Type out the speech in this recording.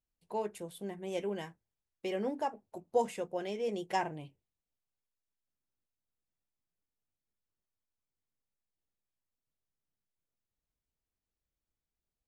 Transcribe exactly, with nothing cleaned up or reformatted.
bizcochos, unas media luna, pero nunca co- pollo, ponele, ni carne.